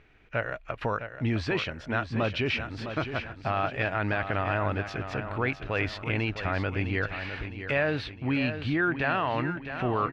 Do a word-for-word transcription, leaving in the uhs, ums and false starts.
Uh, for musicians, not magicians, uh, on Mackinac Island. It's it's a great place any time of the year. As we gear down for